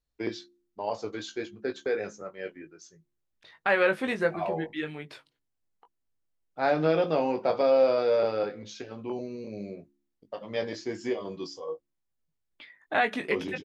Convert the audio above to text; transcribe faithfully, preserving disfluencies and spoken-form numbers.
Fez, nossa, eu vejo que fez muita diferença na minha vida, assim. Ah, eu era feliz na época que eu Uau. bebia muito. Ah, eu não era não, eu tava enchendo um... Eu tava me anestesiando só. Ah, é que, é que Hoje em dia